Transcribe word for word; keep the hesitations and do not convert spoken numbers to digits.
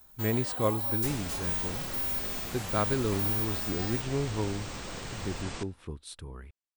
Many scholars believe, therefore, that Babylonia was the original home of the biblical flood story.